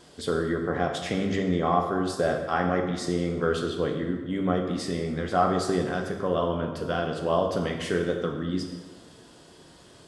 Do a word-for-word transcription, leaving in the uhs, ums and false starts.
or you're perhaps changing the offers that I might be seeing versus what you, you might be seeing. There's obviously an ethical element to that as well, to make sure that the reason